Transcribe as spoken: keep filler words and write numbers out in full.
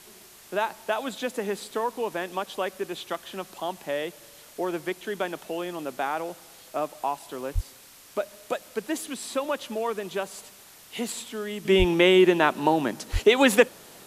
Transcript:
That, that was just a historical event, much like the destruction of Pompeii or the victory by Napoleon on the Battle of Austerlitz. But, but, but this was so much more than just history being made in that moment. It was the